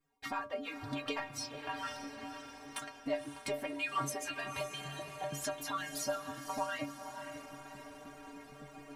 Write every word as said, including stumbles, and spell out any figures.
The fact that you, you get you know, different nuances of it, sometimes um, quite